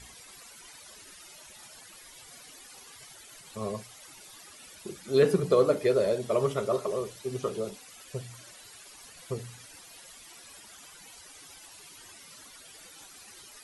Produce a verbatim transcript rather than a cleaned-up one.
اه، لسه كنت اقول لك كده، يعني طالما شغال خلاص سيبه شغال.